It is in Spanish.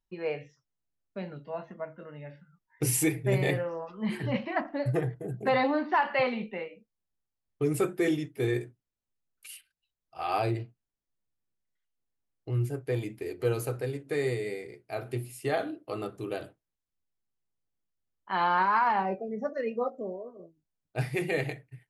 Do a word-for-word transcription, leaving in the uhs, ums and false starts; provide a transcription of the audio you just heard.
universo. Pues no, todo hace parte del universo, ¿no? Sí. Pero, pero es un satélite. Un satélite. Ay, un satélite. ¿Pero satélite artificial o natural? Ah, con eso te digo todo.